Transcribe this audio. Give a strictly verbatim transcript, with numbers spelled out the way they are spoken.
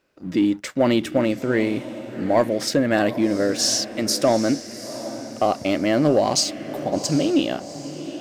the twenty twenty-three Marvel Cinematic Universe installment, uh, Ant-Man and the Wasp: Quantumania.